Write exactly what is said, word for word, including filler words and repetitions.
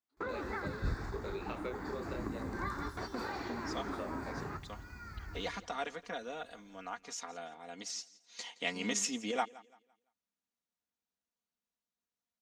صح صح. هي حتى على فكرة ده منعكس على على ميسي. يعني ميسي بيلعب